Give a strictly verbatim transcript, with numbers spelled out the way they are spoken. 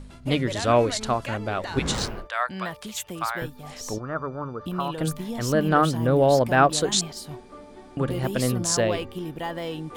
Niggers is always talking about witches in the dark by the kitchen fire, but whenever one was talking and letting on to know all about such what would happen and say,